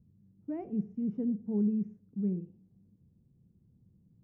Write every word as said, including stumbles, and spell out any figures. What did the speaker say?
where is Fusionopolis Way